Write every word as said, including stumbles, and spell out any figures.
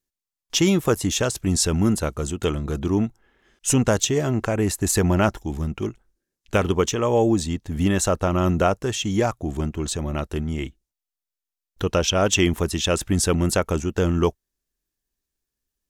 Cei înfățișați prin sămânța căzută lângă drum sunt aceia în care este semănat cuvântul, dar după ce l-au auzit, vine Satana îndată și ia cuvântul semănat în ei. Tot așa, cei înfățișați prin sămânța căzută în loc